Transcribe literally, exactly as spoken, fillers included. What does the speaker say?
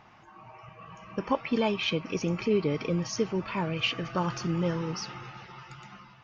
The population is included in the civil parish of Barton Mills.